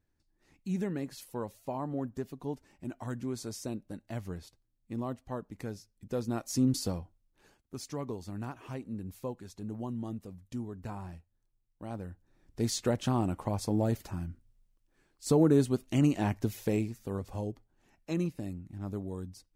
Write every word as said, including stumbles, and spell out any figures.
Either makes for a far more difficult and arduous ascent than Everest, in large part because it does not seem so. The struggles are not heightened and focused into one month of do or die. Rather, they stretch on across a lifetime. So it is with any act of faith or of hope, anything, in other words,